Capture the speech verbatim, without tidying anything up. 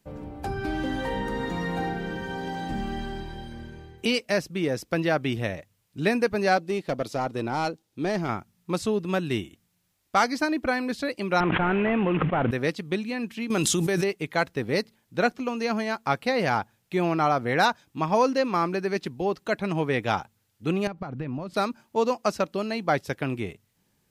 ਇਹ S B S Punjabi ਹੈ। ਲੈਂਦੇ ਪੰਜਾਬ ਦੀ ਖਬਰਸਾਰ ਦੇ ਨਾਲ ਮੈਂ ਹਾਂ ਮਸੂਦ ਮੱਲੀ। ਪਾਕਿਸਤਾਨੀ ਪ੍ਰਾਈਮ ਮਿਨਿਸਟਰ ਇਮਰਾਨ ਖਾਨ ਨੇ ਮੁਲਕ ਭਰ ਦੇ ਵਿੱਚ ਬਿਲੀਅਨ ਟਰੀ ਮਨਸੂਬੇ ਦੇ ਇਕੱਠ ਦੇ ਵਿੱਚ ਦਰਖਤ ਲਾਉਂਦਿਆਂ ਹੋਇਆਂ ਆਖਿਆ ਆ ਕਿ ਆਉਣ ਵਾਲਾ ਵੇੜਾ ਮਾਹੌਲ ਦੇ ਮਾਮਲੇ ਦੇ ਵਿੱਚ ਬਹੁਤ ਕਠਿਨ ਹੋਵੇਗਾ। ਦੁਨੀਆ ਭਰ ਦੇ ਮੌਸਮ ਉਦੋਂ ਅਸਰ ਤੋਂ ਨਹੀਂ ਬਚ ਸਕਣਗੇ।